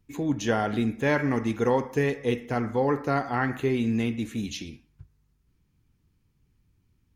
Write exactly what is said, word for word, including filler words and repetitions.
Rifugia all'interno di grotte e talvolta anche in edifici.